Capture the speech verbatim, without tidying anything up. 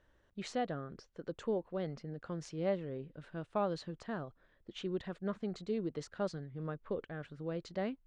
You said, Aunt, that the talk went in the conciergerie of her father's hotel that she would have nothing to do with this cousin whom I put out of the way today?